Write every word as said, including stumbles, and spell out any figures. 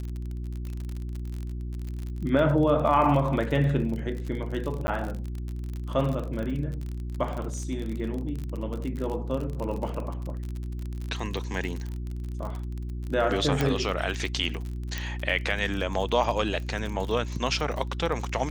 ما هو أعمق مكان في المحيط في محيطات العالم؟ خندق مارينا، بحر الصين الجنوبي، ولا بطيق جبل طارق، ولا البحر الأحمر؟ خندق مارينا. صح. ده بيوصل حداشر ألف كيلو. آه كان الموضوع هقول لك كان الموضوع اتناشر اكتر. انا كنت